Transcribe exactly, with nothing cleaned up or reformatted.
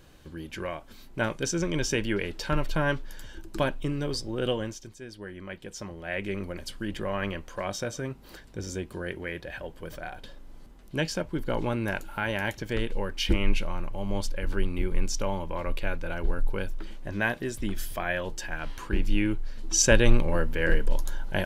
redraw. Now, this isn't going to save you a ton of time, but in those little instances where you might get some lagging when it's redrawing and processing, this is a great way to help with that. Next up, we've got one that I activate or change on almost every new install of AutoCAD that I work with, and that is the File tab preview setting or variable. I